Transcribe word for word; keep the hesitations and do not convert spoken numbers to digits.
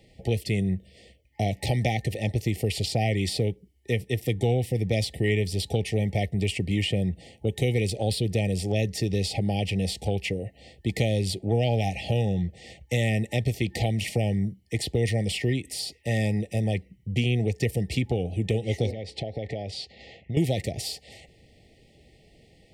uplifting uh, comeback of empathy for society. So if, if the goal for the best creatives is cultural impact and distribution, what COVID has also done is led to this homogenous culture because we're all at home, and empathy comes from exposure on the streets and, and like being with different people who don't look like us, talk like us, move like us.